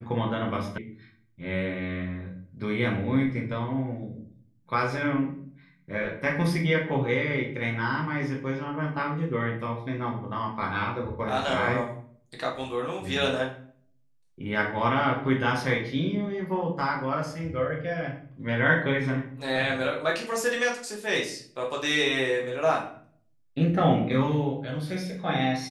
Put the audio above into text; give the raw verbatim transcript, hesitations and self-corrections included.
incomodando bastante, é, doía muito, então quase eu, é, até conseguia correr e treinar, mas depois eu não aguentava de dor. Então eu falei, não, vou dar uma parada, vou correr Ah, atrás. não. Ficar com dor não vira, né? E agora cuidar certinho e voltar agora sem dor, que é a melhor coisa, né? É, melhor. Mas que procedimento que você fez para poder melhorar? Então, eu, eu não sei se você conhece.